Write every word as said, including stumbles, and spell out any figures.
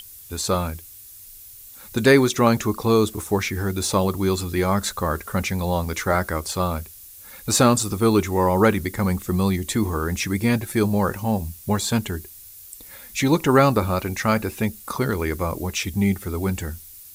sighed. The day was drawing to a close before she heard the solid wheels of the ox cart crunching along the track outside. The sounds of the village were already becoming familiar to her, and she began to feel more at home, more centered. She looked around the hut and tried to think clearly about what she'd need for the winter.